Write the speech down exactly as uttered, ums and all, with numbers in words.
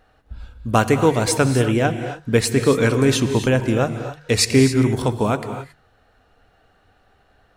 Bateko gaztandegia, besteko ernaizu kooperatiba, escape room jokoak...